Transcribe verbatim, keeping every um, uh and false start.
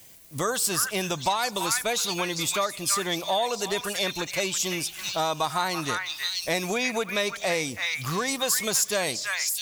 verses in the Bible, especially when you start considering all of the different implications uh, behind it. And we would make a grievous mistake